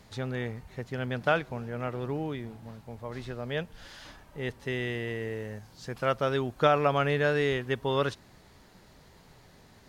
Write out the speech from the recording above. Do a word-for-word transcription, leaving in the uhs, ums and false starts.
de gestión ambiental con Leonardo Bru y bueno, con Fabricio también. Este, se trata de buscar la manera de, de poder